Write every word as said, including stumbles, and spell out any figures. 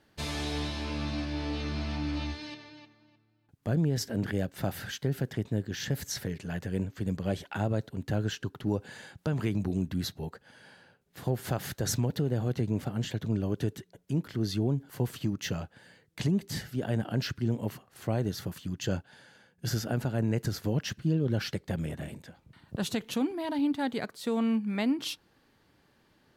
Bei mir ist Andrea Pfaff, stellvertretende Geschäftsfeldleiterin für den Bereich Arbeit und Tagesstruktur beim Regenbogen Duisburg. Frau Pfaff, das Motto der heutigen Veranstaltung lautet Inklusion for Future. Klingt wie eine Anspielung auf Fridays for Future. Ist es einfach ein nettes Wortspiel oder steckt da mehr dahinter? Da steckt schon mehr dahinter. Die Aktion Mensch